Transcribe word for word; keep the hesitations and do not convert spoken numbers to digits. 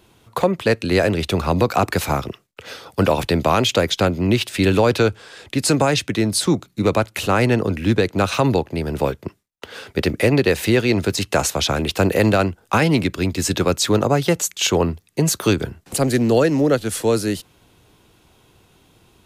komplett leer in Richtung Hamburg abgefahren. Und auch auf dem Bahnsteig standen nicht viele Leute, die zum Beispiel den Zug über Bad Kleinen und Lübeck nach Hamburg nehmen wollten. Mit dem Ende der Ferien wird sich das wahrscheinlich dann ändern. Einige bringt die Situation aber jetzt schon ins Grübeln. Jetzt haben Sie neun Monate vor sich.